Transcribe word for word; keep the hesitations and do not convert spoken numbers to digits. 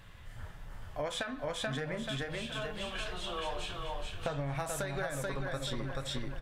osiem, osiem, dziewięć, dziewięć, dziewięć. Myślę, że osiem. Tak, hasaj, hasaj, hasaj.